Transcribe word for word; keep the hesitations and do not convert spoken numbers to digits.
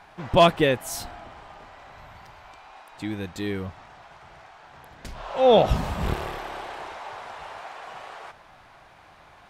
Buckets. Do the do. Oh.